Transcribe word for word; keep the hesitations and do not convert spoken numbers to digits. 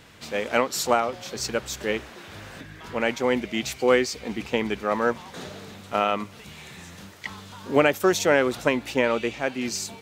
Okay, I don't slouch, I sit up straight. When I joined the Beach Boys and became the drummer, um, when I first joined I was playing piano. They had these